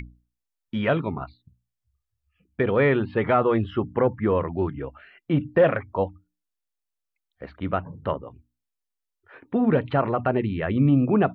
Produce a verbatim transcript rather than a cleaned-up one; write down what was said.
y algo más. Pero él, cegado en su propio orgullo y terco, esquiva todo. Pura charlatanería y ninguna